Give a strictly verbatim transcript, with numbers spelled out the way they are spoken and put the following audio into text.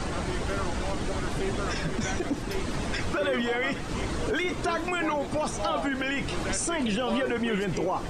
Tenez bien, oui. L'I T A C nous poste en public cinq janvier deux mille vingt-trois.